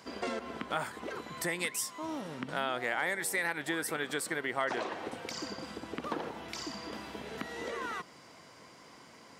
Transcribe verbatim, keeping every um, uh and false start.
Ugh, dang it. Oh, no. uh, okay, I understand how to do this one. It's just going to be hard to...